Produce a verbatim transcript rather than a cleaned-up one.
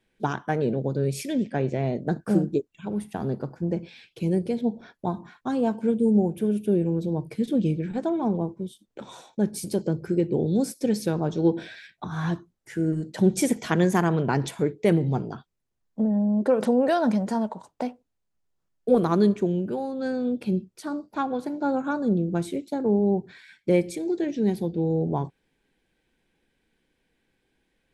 나, 난 이러거든. 싫으니까 이제 난 그 응. 얘기를 하고 싶지 않으니까. 근데 걔는 계속 막, 아, 야, 그래도 뭐 어쩌고저쩌고 이러면서 막 계속 얘기를 해달라는 거야. 그래서 아, 나 진짜 난 그게 너무 스트레스여가지고, 아, 그 정치색 다른 사람은 난 절대 못 만나. 음, 그럼 종교는 괜찮을 것 같아? 어, 나는 종교는 괜찮다고 생각을 하는 이유가 실제로 내 친구들 중에서도 막